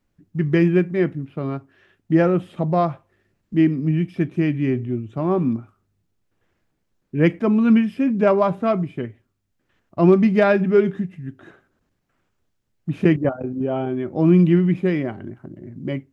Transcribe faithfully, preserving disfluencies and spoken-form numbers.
Bir benzetme yapayım sana. Bir ara Sabah bir müzik seti hediye ediyordu, tamam mı? Reklamında müzik seti devasa bir şey. Ama bir geldi böyle küçücük bir şey geldi yani. Onun gibi bir şey yani. Hani